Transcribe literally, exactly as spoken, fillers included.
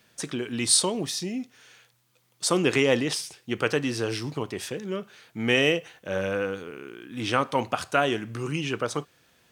C'est que le, les sons aussi sonnent réalistes. Il y a peut-être des ajouts qui ont été faits, là, mais euh, les gens tombent par terre, il y a le bruit, j'ai l'impression.